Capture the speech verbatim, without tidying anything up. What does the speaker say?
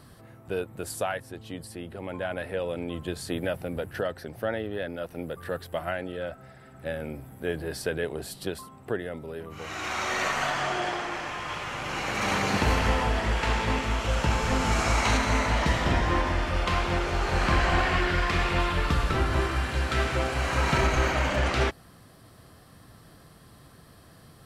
The, the sights that you'd see coming down a hill, and you just see nothing but trucks in front of you and nothing but trucks behind you. And they just said it was just pretty unbelievable.